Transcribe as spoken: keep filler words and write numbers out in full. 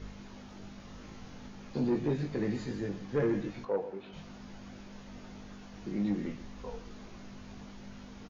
So basically, this is a very difficult question. Really, really difficult.